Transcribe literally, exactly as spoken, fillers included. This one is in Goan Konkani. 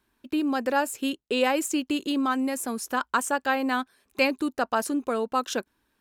आय.आय.टी मद्रास ही एआयसीटीई मान्य संस्था आसा काय ना तें तूं तपासून पळोवपाक शकता?